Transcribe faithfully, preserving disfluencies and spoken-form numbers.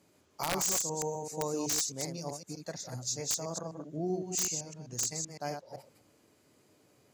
Also voiced many of Peter's ancestors who shared the same type of